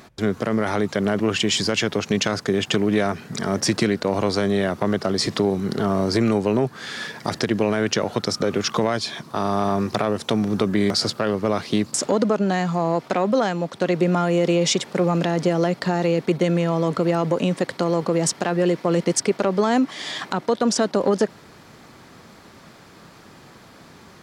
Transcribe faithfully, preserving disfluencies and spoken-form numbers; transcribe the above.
Sme premrhali ten najdôležitejší začiatočný čas, keď ešte ľudia cítili to ohrozenie a pamätali si tú zimnú vlnu a vtedy bola najväčšia ochota sa dať očkovať a práve v tom období sa spravilo veľa chýb. Z odborného problému, ktorý by mali riešiť v prvom rade lekári, epidemiológovia alebo infektológovia, spravili politický problém a potom sa to odzak